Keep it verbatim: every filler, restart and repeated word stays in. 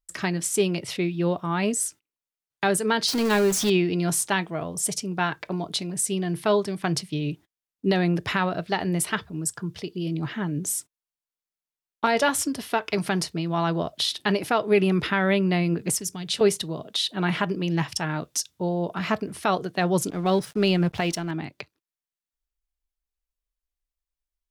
kind of seeing it through your eyes. I was imagining I was you in your stag role, sitting back and watching the scene unfold in front of you, knowing the power of letting this happen was completely in your hands. I had asked them to fuck in front of me while I watched, and it felt really empowering knowing that this was my choice to watch and I hadn't been left out, or I hadn't felt that there wasn't a role for me in the play dynamic.